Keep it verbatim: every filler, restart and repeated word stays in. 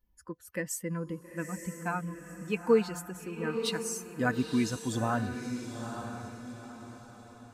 biskupské synody ve Vatikánu. Děkuji, že jste si udělal čas. Já děkuji za pozvání.